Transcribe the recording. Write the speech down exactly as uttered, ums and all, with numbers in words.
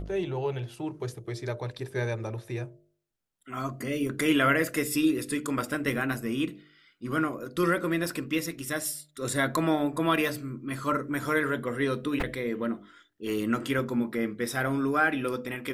y luego en el sur pues te puedes ir a cualquier ciudad de Andalucía. Ah, ok, ok, la verdad es que sí, estoy con bastante ganas de ir. Y bueno, tú recomiendas que empiece quizás, o sea, ¿cómo, cómo harías mejor, mejor el recorrido tú? Ya que, bueno, eh, no quiero como que empezar a un lugar y luego tener que